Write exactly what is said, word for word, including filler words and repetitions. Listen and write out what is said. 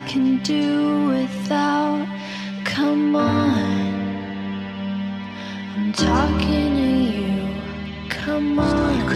Can do without, come on, I'm talking to you, come on.